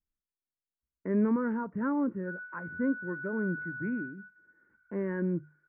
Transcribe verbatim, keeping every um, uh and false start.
And no matter how talented I think we're going to be, and